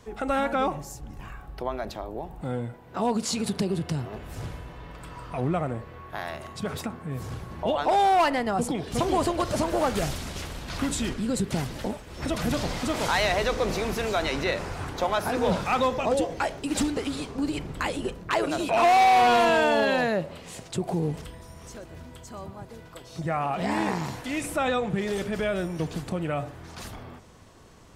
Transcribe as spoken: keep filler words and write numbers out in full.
판단 할까요? 도망간 척하고. 네. 어, 그치, 이거 좋다, 이거 좋다. 아, 올라가네. 에이. 집에 갑시다. 네. 어, 어, 어, 아니, 아니, 왔어. 선고, 선고, 선고각이야. 그렇지. 이거 좋다. 어, 해적금, 해적금, 해적금. 아니야, 해적금 지금 쓰는 거 아니야, 이제. 정화 쓰고. 아, 너 빨리. 어, 저, 아, 이게 좋은데, 이게 못 이게, 아, 이게, 아유, 이게. 어, 좋고. 야, 야. 일사형 베인에게 패배하는 너 턴이라.